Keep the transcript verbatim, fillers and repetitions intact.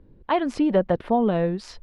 I don't see that that follows.